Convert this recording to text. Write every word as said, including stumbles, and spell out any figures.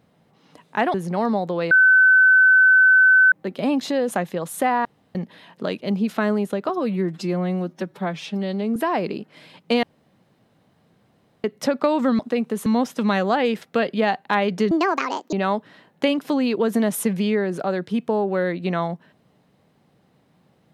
I don't, is normal the way, like, anxious, I feel sad. And like, and he finally is like, oh, you're dealing with depression and anxiety. And it took over, I think, this most of my life, but yet I didn't know about it, you know. Thankfully, it wasn't as severe as other people where, you know,